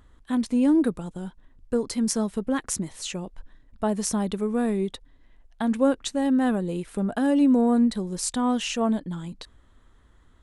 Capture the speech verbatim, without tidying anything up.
and the younger brother built himself a blacksmith's shop by the side of a road, and worked there merrily from early morn till the stars shone at night.